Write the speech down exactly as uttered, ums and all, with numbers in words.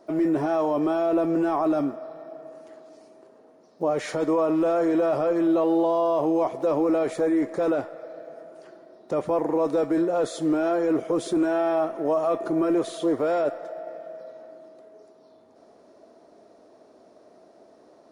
منها وما لم نعلم، وأشهد أن لا إله إلا الله وحده لا شريك له تفرد بالأسماء الحسنى وأكمل الصفات،